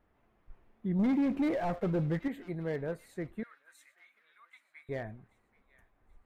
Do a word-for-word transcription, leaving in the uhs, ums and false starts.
Immediately after the British invaders secured the city, looting began.